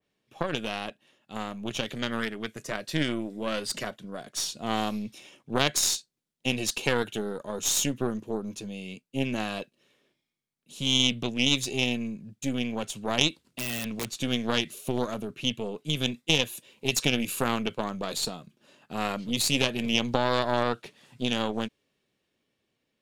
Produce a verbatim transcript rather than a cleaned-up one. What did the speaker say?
part of that, um, which I commemorated with the tattoo, was Captain Rex. Um, Rex and his character are super important to me in that he believes in doing what's right and what's doing right for other people, even if it's going to be frowned upon by some. Um, you see that in the Umbara arc, you know, when